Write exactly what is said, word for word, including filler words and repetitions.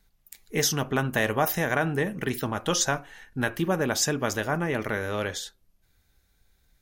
Es una planta herbácea grande, rizomatosa, nativa de las selvas de Ghana y alrededores.